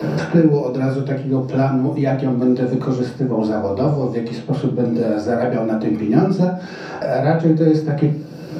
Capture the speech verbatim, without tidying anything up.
z tyłu od razu takiego planu, jak ją będę wykorzystywał zawodowo, w jaki sposób będę zarabiał na tym pieniądze. Raczej to jest takie